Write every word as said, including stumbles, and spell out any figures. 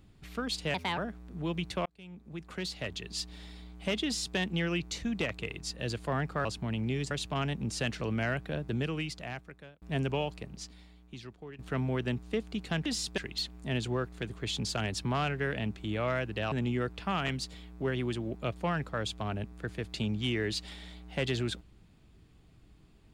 First half hour, we'll be talking with Chris Hedges. Hedges spent nearly two decades as a foreign Carlos Morning News correspondent in Central America, the Middle East, Africa, and the Balkans. He's reported from more than fifty countries and has worked for the Christian Science Monitor, N P R, the Dallas, and the New York Times, where he was a foreign correspondent for fifteen years. Hedges was